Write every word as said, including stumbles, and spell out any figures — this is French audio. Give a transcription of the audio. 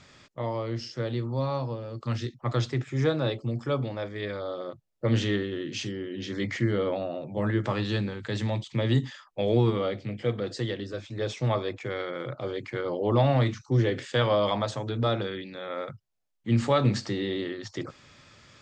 Alors, euh, je suis allé voir euh, quand j'ai, enfin, quand j'étais plus jeune avec mon club, on avait, euh, comme j'ai, j'ai, j'ai vécu euh, en banlieue parisienne euh, quasiment toute ma vie. En gros, euh, avec mon club, bah, tu sais, il y a les affiliations avec euh, avec euh, Roland et du coup, j'avais pu faire euh, ramasseur de balles une euh, une fois, donc c'était c'était